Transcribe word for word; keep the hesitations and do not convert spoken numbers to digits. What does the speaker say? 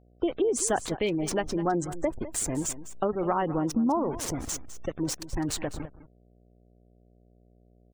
There is such a thing as letting one's aesthetic sense override one's moral sense, said Mister Van Streffen.